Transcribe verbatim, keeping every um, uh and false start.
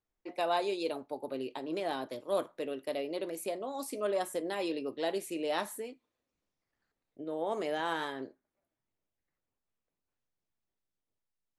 el caballo y era un poco peligroso. A mí me daba terror, pero el carabinero me decía, no, si no le hacen nada. Yo le digo, claro, y si le hace, no, me da,